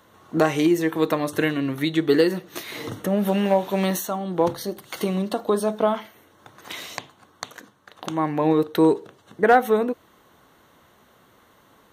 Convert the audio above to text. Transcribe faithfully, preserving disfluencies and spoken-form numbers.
da Razer que eu vou estar mostrando no vídeo, beleza? Então vamos logo começar o unboxing, que tem muita coisa pra... Com uma mão eu tô gravando.